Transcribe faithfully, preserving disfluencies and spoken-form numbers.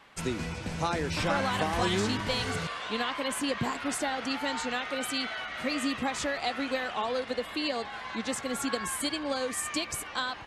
The higher shot a lot volume. Of flashy things. You're not going to see a Packer-style defense. You're not going to see crazy pressure everywhere all over the field. You're just going to see them sitting low, sticks up.